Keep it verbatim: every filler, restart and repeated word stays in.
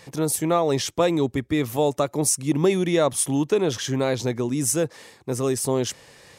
Internacional, em Espanha, o P P volta a conseguir maioria absoluta nas regionais na Galiza. Nas eleições